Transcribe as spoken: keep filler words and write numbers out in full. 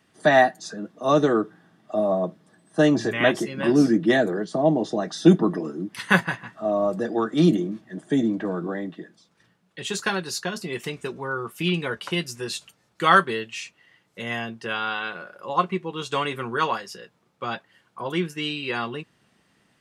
fats and other uh, things that Nastiness. make it glue together. It's almost like super glue uh, that we're eating and feeding to our grandkids. It's just kind of disgusting to think that we're feeding our kids this garbage, and uh, a lot of people just don't even realize it. But I'll leave the uh, link